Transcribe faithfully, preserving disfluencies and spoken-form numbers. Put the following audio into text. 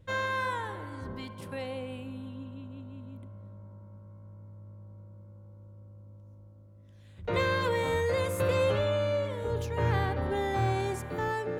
was betrayed. Now in this steel trap place I'm